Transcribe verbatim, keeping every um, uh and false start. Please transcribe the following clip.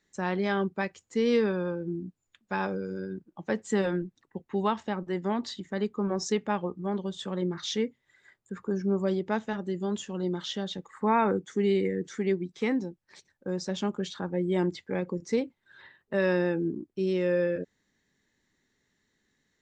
ça allait impacter, euh, bah, euh, en fait, euh, pour pouvoir faire des ventes, il fallait commencer par euh, vendre sur les marchés. Sauf que je me voyais pas faire des ventes sur les marchés à chaque fois, euh, tous les, euh, tous les week-ends, euh, sachant que je travaillais un petit peu à côté. Euh, et, euh,